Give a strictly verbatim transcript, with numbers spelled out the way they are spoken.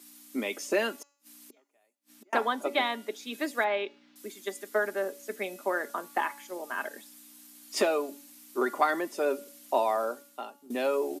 Makes sense. Okay. So once okay. again, the chief is right. We should just defer to the Supreme Court on factual matters. So the requirements of are uh, no